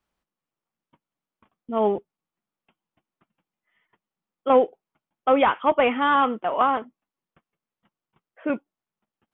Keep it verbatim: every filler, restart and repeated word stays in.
เราเราเราอยากเข้าไปห้ามแต่ว่าคือ